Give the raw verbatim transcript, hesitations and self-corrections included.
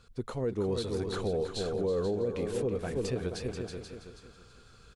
The corridors of the court were already full of activity.